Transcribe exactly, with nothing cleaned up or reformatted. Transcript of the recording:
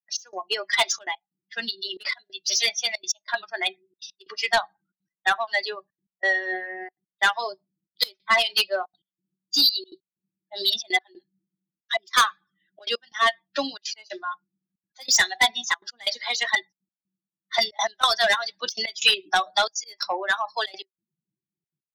是我没有看出来，说你你没看，你只是现在你先看不出来，你你不知道。然后呢就呃，然后对他有那个记忆力很明显的很很差，我就问他中午吃的什么，他就想了半天想不出来，就开始很很很暴躁，然后就不停的去挠挠自己的头，然后后来就